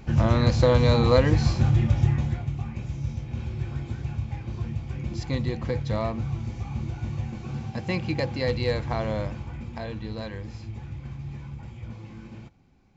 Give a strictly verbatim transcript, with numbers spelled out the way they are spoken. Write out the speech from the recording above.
I'm gonna start on the other letters. Just gonna do a quick job. I think you got the idea of how to how to do letters.